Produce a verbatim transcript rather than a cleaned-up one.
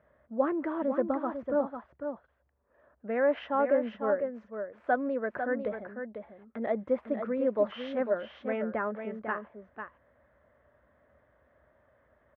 One God is One above, God us, is above us both. Vereshchagins' words, words suddenly recurred, suddenly to, recurred him, to him, and a disagreeable, and a disagreeable shiver, shiver ran down, ran his, down back. his back.